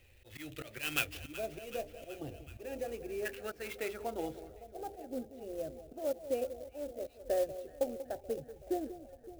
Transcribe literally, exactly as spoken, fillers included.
Ouviu o programa Viva a Vida? É uma grande alegria que você esteja conosco. Uma perguntinha. Você, protestante, ou está pensando